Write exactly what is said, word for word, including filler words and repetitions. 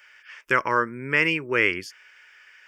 There are many ways